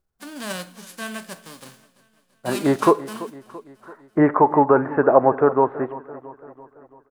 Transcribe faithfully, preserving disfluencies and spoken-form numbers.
da kurslarına katıldım. Yani ilko, ilko, ilko, ilko, ilkokulda, lisede, amatörde olsa hiç